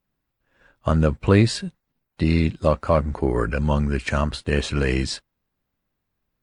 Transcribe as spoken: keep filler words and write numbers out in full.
On the Place de la Concorde, among the Champs Elysees,